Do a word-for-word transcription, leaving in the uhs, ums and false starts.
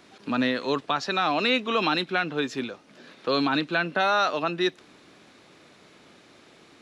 মানে ওর পাশে না অনেকগুলো মানি প্লান্ট হয়েছিল, তো ওই মানি প্লান্টটা ওখান দিয়ে